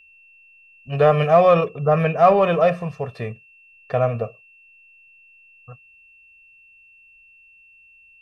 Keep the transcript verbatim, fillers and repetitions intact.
ده من اول ده من اول الايفون اربعتاشر الكلام ده.